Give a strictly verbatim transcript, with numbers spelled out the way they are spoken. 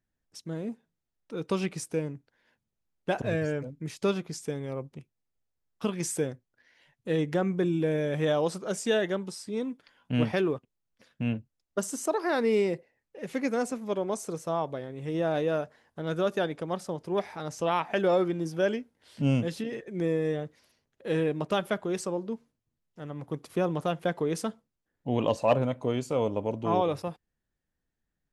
اسمها ايه؟ ط- طاجيكستان. لا، آه، طاجيكستان. مش طاجيكستان يا ربي. قرغيزستان. آه، جنب ال آه، هي وسط آسيا جنب الصين. امم. وحلوة. امم. بس الصراحة يعني فكرة ان انا اسافر برا مصر صعبة، يعني هي هي انا دلوقتي يعني كمرسى مطروح انا الصراحة حلوة قوي بالنسبة لي. امم. ماشي ان يعني آه، المطاعم فيها كويسة برضو. انا لما كنت فيها المطاعم فيها كويسة. والاسعار هناك كويسه ولا اه، برضو؟ ولا صح.